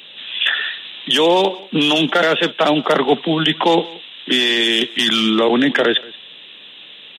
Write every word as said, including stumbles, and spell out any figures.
Yo nunca he aceptado un cargo público eh, y la única vez